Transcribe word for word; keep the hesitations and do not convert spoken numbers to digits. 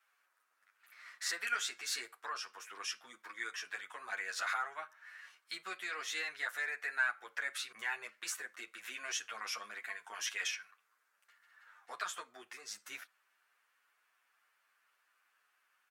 Σε δήλωσή της, η εκπρόσωπος του Ρωσικού Υπουργείου Εξωτερικών Μαρία Ζαχάροβα είπε ότι η Ρωσία ενδιαφέρεται να αποτρέψει μια ανεπίστρεπτη επιδείνωση των ρωσοαμερικανικών σχέσεων. Όταν στον Πούτιν ζητήθηκε